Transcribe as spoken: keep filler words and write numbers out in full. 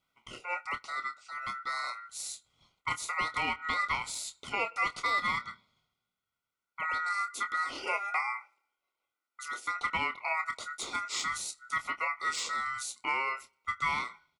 Complicated human beings. It's how God made us. Complicated. And we need to be humble as we think about all the contentious, difficult issues of the day.